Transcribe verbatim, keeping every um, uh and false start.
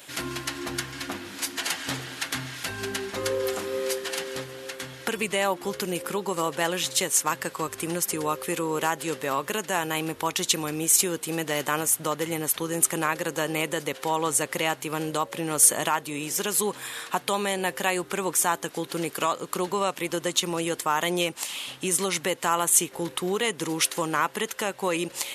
Prvi deo kulturnih krugova obeležit će svakako aktivnosti u okviru Radio Beograda. Naime, počećemo emisiju time da je danas dodeljena studentska nagrada Neda De Polo za kreativan doprinos radio izrazu, a tome na kraju prvog sata kulturnih krugova pridodaćemo i otvaranje izložbe Talasi kulture, društvo napretka, koji